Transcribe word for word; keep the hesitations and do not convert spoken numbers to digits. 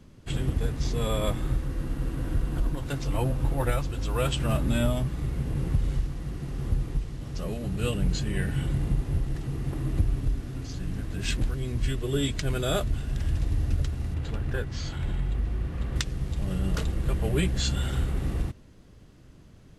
Dude, that's, uh, I don't know if that's an old courthouse, but it's a restaurant now. Lots of old buildings here. Let's see, got the Spring Jubilee coming up. Looks like that's uh, a couple weeks.